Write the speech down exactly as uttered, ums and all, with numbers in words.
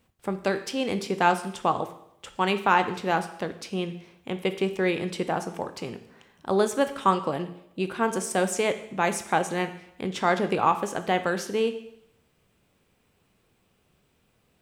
from thirteen in two thousand twelve, twenty-five in two thousand thirteen, and fifty-three in two thousand fourteen. Elizabeth Conklin, UConn's Associate Vice President in charge of the Office of Diversity,